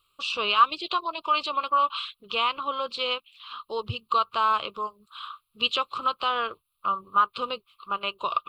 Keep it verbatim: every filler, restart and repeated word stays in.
অবশ্যই আমি যেটা মনে করি যে মনে করো জ্ঞান হলো যে অভিজ্ঞতা এবং বিচক্ষণতার আহ, মাধ্যমে মানে গ-